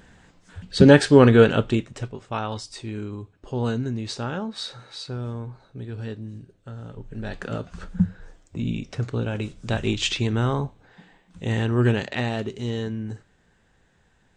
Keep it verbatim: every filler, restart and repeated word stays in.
So next we want to go and update the template files to pull in the new styles. So let me go ahead and uh, open back up the template dot H T M L, and we're going to add in